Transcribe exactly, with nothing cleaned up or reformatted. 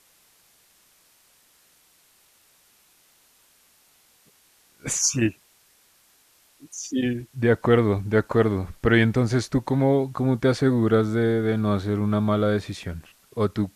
Sí, sí, de acuerdo, de acuerdo. Pero ¿y entonces tú cómo, cómo te aseguras de, de no hacer una mala decisión? ¿O tú